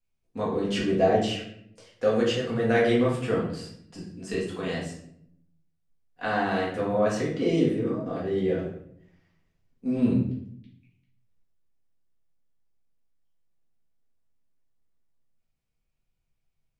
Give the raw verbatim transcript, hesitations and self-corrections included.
Uma boa antiguidade. Então eu vou te recomendar Game of Thrones. Tu- Não sei se tu conhece. Ah, então eu acertei, viu? Olha aí, ó. Hum,